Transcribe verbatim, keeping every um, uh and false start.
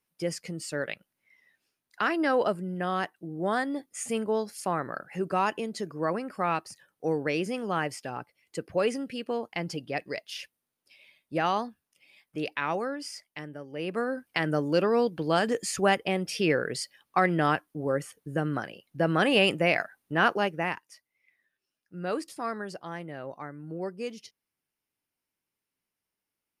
disconcerting. I know of not one single farmer who got into growing crops or raising livestock to poison people and to get rich. Y'all, the hours and the labor and the literal blood, sweat, and tears are not worth the money. The money ain't there. Not like that. Most farmers I know are mortgaged